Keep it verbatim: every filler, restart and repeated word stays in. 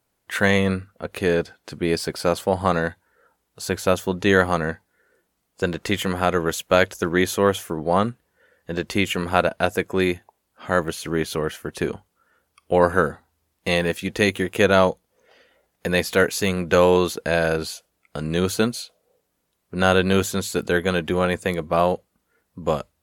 train a kid to be a successful hunter, a successful deer hunter, than to teach them how to respect the resource for one, and to teach them how to ethically harvest the resource for two, or her. And if you take your kid out and they start seeing does as a nuisance, not a nuisance that they're going to do anything about, but